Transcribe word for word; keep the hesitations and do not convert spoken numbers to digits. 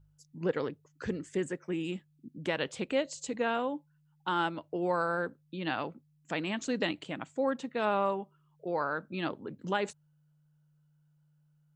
literally couldn't physically get a ticket to go, um, or, you know, financially they can't afford to go, or, you know, life